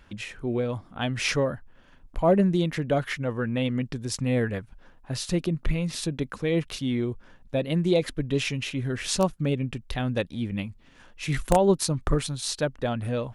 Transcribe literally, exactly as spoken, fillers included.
who will, I'm sure, pardon the introduction of her name into this narrative, has taken pains to declare to you that in the expedition she herself made into town that evening, she followed some persons step downhill,